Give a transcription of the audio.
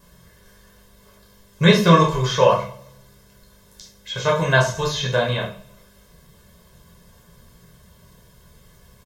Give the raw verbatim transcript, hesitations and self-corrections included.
Nu este un lucru ușor. Și așa cum ne-a spus și Daniel,